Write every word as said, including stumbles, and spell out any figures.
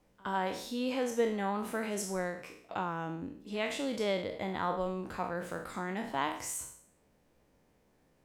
Uh, he has been known for his work. Um, he actually did an album cover for Carnifex.